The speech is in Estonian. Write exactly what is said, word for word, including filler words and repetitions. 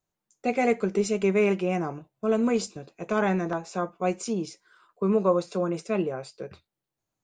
Tegelikult isegi veelgi enam - olen mõistnud, et areneda saab vaid siis, kui mugavustsoonist välja astud.